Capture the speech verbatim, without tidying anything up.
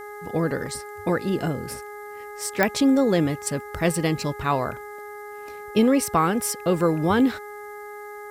orders, or E Os, stretching the limits of presidential power. In response, over one